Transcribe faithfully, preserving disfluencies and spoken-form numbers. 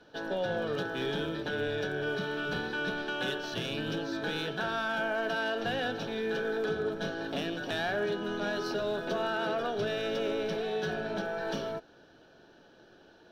For a few years, it seems, sweetheart, I left you and carried myself far away.